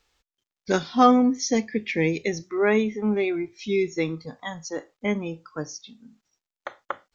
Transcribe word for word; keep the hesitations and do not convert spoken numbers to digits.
The Home Secretary is brazenly refusing to answer any questions.